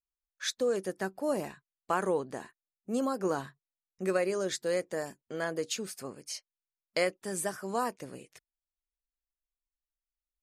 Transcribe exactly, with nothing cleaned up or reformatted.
Что это такое? Порода. Не могла. Говорила, что это надо чувствовать. Это захватывает.